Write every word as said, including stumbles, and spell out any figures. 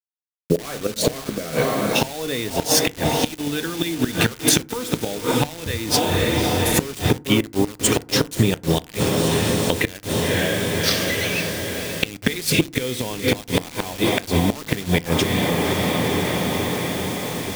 Why? Let's talk about it. Holiday is a scam. He literally, reg- so first of all, Holiday's first book he ever wrote was called Trust Me, I'm Lying. Okay? And he basically goes on to talk about how, as a marketing manager,